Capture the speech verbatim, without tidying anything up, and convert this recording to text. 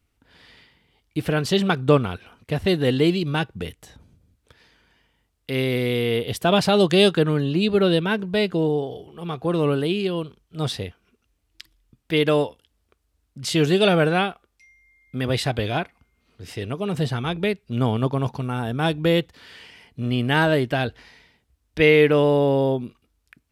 Y Frances McDormand, que hace de Lady Macbeth. Eh, está basado, creo que en un libro de Macbeth, o no me acuerdo, lo leí o no sé. Pero si os digo la verdad, me vais a pegar. Dice, ¿no conoces a Macbeth? No, no conozco nada de Macbeth, ni nada y tal. Pero